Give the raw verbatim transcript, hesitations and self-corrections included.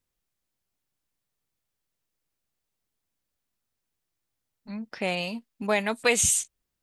Ok, bueno, pues